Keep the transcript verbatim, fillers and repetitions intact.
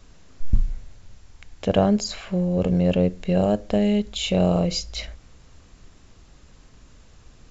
трансформеры пятая часть